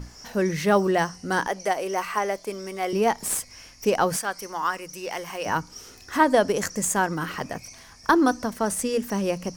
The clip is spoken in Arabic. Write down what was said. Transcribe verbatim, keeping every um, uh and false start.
الجولة ما أدى إلى حالة من اليأس في أوساط معارضي الهيئة. هذا باختصار ما حدث، أما التفاصيل فهي كتالي.